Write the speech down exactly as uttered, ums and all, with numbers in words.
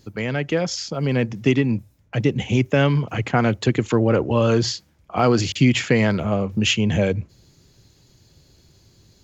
the band, I guess. I mean, I, they didn't, I didn't hate them. I kind of took it for what it was. I was a huge fan of Machine Head.